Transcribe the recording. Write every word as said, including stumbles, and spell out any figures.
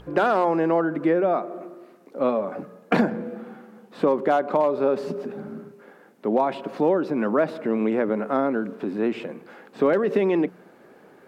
down in order to get up. Uh, so if God calls us to, to wash the floors in the restroom, we have an honored position. So everything in the